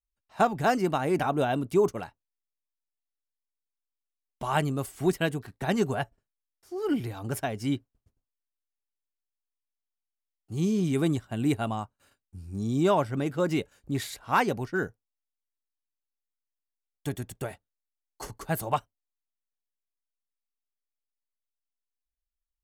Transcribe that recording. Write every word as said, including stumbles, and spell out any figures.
还不赶紧把 A W M 丢出来？把你们扶起来就赶紧滚！两个菜鸡！你以为你很厉害吗？你要是没科技，你啥也不是。对对对对，快快走吧！